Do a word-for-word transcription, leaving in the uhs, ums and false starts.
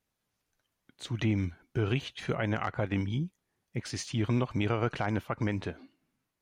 Zu dem "Bericht für eine Akademie" existieren noch mehrere kleine Fragmente.